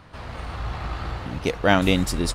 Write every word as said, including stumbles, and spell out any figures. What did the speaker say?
Get round into this